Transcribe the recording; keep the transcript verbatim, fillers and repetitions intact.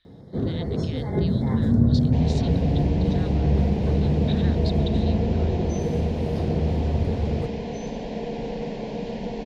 Then again, the old man was in the secret of the tower, and perhaps but a few regarded.